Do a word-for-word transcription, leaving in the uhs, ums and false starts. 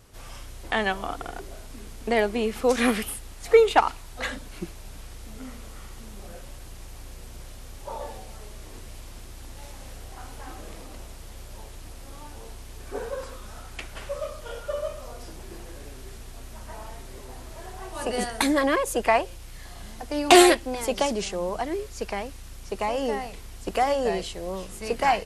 ano, uh, there'll be photos, screenshot. Si, ano? Si Kai? Ate yung right niya. Si Kai di show. Ano yun? Si Kai? Si Kai. Si Kai di show. Si Kai.